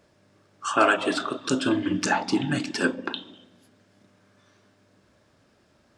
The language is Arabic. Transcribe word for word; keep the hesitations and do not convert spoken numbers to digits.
خرجت قطة من تحت المكتب.